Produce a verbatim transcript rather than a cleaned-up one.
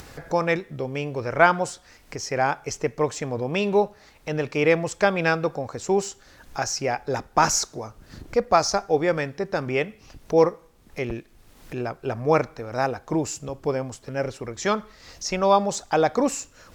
con el Domingo de Ramos, que será este próximo domingo, en el que iremos caminando con Jesús hacia la Pascua, que pasa obviamente también por el, la, la muerte, ¿verdad? La cruz. No podemos tener resurrección si no vamos a la cruz,